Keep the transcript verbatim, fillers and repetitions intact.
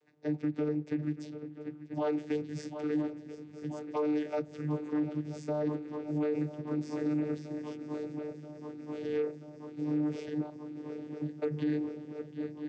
Enter integrity. One thing is clear, it's only up to your crew to decide when to consider yourself. Here, again, again.